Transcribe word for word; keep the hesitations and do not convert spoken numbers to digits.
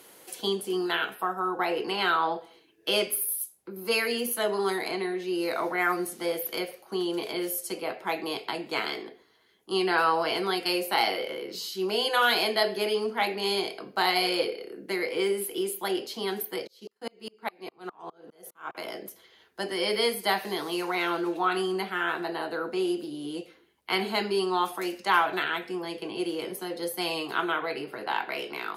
painting that for her right now. It's very similar energy around this if Queen is to get pregnant again. You know, and like I said, she may not end up getting pregnant, but there is a slight chance that she could be pregnant when all of this happens. But it is definitely around wanting to have another baby and him being all freaked out and acting like an idiot instead of just saying, I'm not ready for that right now.